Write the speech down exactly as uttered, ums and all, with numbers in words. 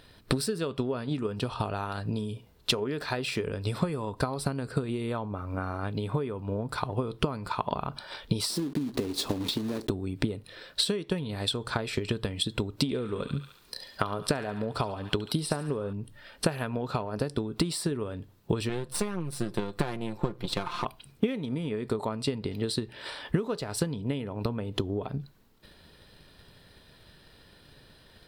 不是只有读完一轮就好啦，你九月开学了，你会有高三的课业要忙啊，你会有模考，会有段考啊，你势必得重新再读一遍。所以对你来说，开学就等于是读第二轮，然后再来模考完读第三轮，再来模考完再读第四轮。我觉得这样子的概念会比较好，因为里面有一个关键点，就是如果假设你内容都没读完，